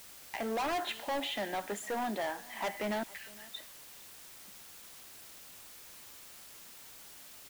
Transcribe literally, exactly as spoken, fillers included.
A large portion of the cylinder had been uncovered.